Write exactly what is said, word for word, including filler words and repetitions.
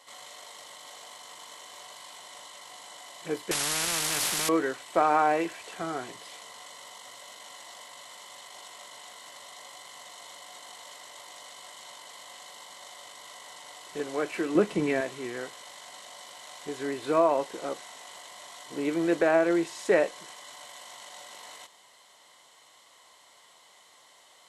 has been running this motor five times. And what you're looking at here is a result of leaving the battery set